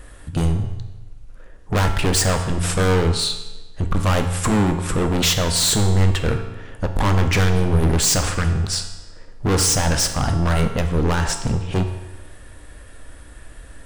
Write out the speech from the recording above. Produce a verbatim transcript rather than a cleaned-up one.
Begin. Wrap yourself in furs and provide food, for we shall soon enter upon a journey where your sufferings will satisfy my everlasting hate.